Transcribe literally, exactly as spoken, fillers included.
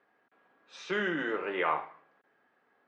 Syyria.